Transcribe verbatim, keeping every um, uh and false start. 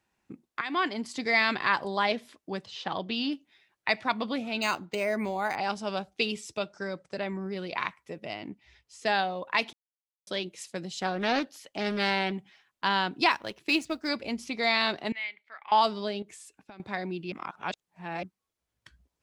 I'm on Instagram at Life with Shelby. I probably hang out there more. I also have a Facebook group that I'm really active in. So I can links for the show notes. And then, um, yeah, like Facebook group, Instagram, and then for all the links from Empire Media.